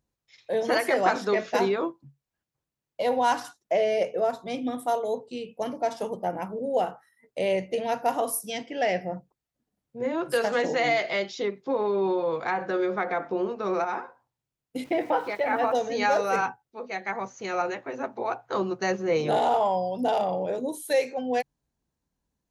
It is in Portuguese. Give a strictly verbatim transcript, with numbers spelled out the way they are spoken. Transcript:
Eu Será que é por causa do frio? Eu acho, é, eu acho, minha irmã falou que quando o cachorro está na rua, é, tem uma carrocinha que leva. Meu Deus, mas é, é tipo a Dama e o Vagabundo lá? Porque a carrocinha lá, porque a carrocinha lá não é coisa boa, não, no desenho. Não, não, eu não sei como é.